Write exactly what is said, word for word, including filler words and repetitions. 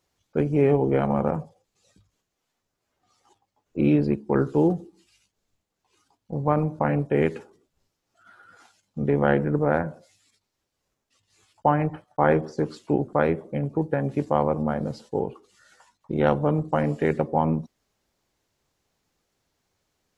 तो ये हो गया हमारा E is equal to one point eight divided by zero point five six two five into ten की पावर माइनस फोर या वन पॉइंट एट अपॉन